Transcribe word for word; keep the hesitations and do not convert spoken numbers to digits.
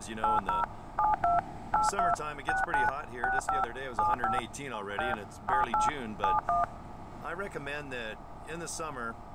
You know, in the summertime it gets pretty hot here. Just the other day it was one hundred eighteen already, and it's barely June, but I recommend that in the summer